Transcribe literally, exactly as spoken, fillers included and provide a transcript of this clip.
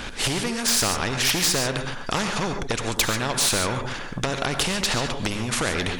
Heaving a sigh, she said, "I hope it will turn out so, but I can't help being afraid."